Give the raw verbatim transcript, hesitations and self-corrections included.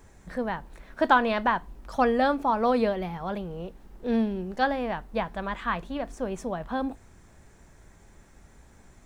คือแบบคือตอนนี้แบบคนเริ่ม follow เยอะแล้วอะไรอย่างงี้อืมก็เลยแบบอยากจะมาถ่ายที่แบบสวยๆเพิ่ม